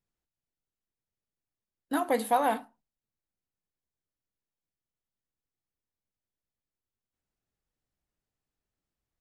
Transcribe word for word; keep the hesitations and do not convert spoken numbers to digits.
Não, pode falar.